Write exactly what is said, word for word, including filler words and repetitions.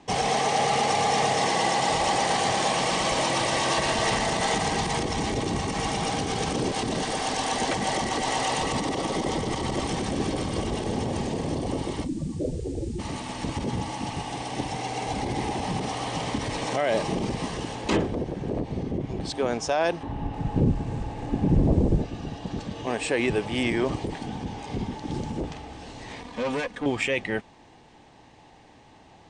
All right, let's go inside. I want to show you the view of that cool shaker.